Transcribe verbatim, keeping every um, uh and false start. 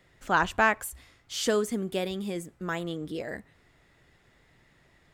flashbacks shows him getting his mining gear.